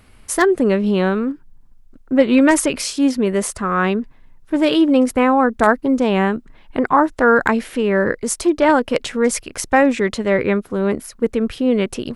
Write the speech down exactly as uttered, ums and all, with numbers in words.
something of him. But you must excuse me this time, for the evenings now are dark and damp, and Arthur, I fear, is too delicate to risk exposure to their influence with impunity.